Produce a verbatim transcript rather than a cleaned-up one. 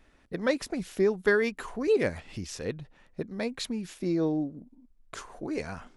"It makes me feel very queer," he said. "It makes me feel queer."